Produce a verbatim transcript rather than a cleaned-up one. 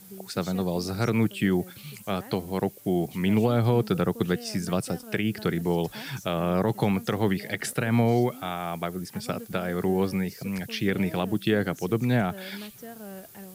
sa venoval zhrnutiu toho roku minulého, teda roku dvetisícdvadsaťtri, ktorý bol rokom trhových extrémov a bavili sme sa teda aj o rôznych čiernych labutiach a podobne. A